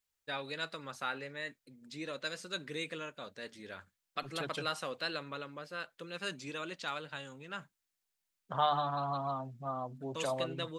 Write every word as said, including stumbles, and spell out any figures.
जाओगे ना तो मसाले में जीरा होता है, वैसे तो ग्रे कलर का होता है जीरा। पतला अच्छा अच्छा। पतला सा होता है, लंबा लंबा सा। तुमने फिर जीरा वाले चावल खाए होंगे ना। हाँ हाँ हाँ हाँ हाँ हाँ, वो तो उसके चावल अंदर में। वो